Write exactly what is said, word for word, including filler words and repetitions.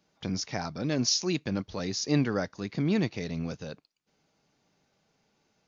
captain's cabin, and sleep in a place indirectly communicating with it.